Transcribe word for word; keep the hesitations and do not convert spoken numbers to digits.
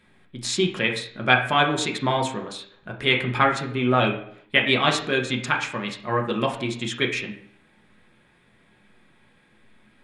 Its sea cliffs, about five or six miles from us, appear comparatively low, yet the icebergs detached from it are of the loftiest description.